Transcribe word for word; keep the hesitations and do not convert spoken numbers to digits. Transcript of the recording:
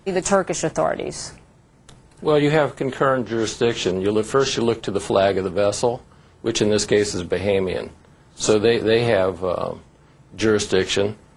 the Turkish authorities? Well, you have concurrent jurisdiction. You look, first you look to the flag of the vessel, which in this case is Bahamian. So they, they have uh, jurisdiction.